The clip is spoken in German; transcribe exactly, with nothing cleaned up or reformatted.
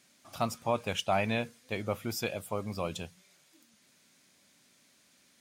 Transport der Steine der Überflüsse erfolgen sollte.